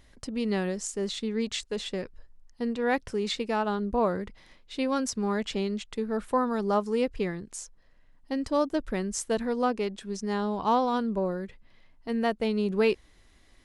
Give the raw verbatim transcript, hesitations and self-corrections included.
to be noticed as she reached the ship, and directly she got on board, she once more changed to her former lovely appearance, and told the prince that her luggage was now all on board, and that they need wait